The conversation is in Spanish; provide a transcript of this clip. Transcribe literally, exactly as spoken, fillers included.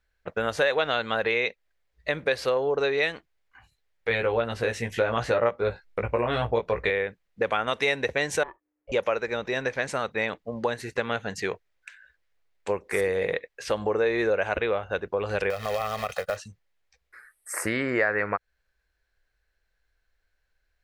No sé, bueno, el Madrid empezó burde bien, pero bueno, se desinfló demasiado rápido. Pero es por lo mismo, pues, porque de pana no tienen defensa y aparte que no tienen defensa, no tienen un buen sistema defensivo, porque son burde vividores arriba, o sea, tipo los de arriba no van a marcar casi. Sí, además